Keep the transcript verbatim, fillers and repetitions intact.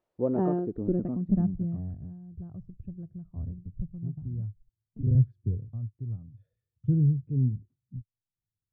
Vuonna kaksituhattakaksitoista. Dla osób przewlekle chorych do proponowania. Jak wspierać? Przede wszystkim